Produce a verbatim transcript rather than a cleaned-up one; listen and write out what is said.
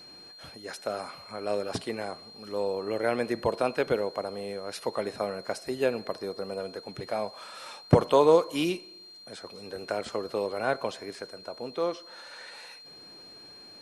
Ya está al lado de la esquina lo, lo realmente importante, pero para mí es focalizado en el Castilla, en un partido tremendamente complicado por todo y eso, intentar sobre todo ganar, conseguir setenta puntos.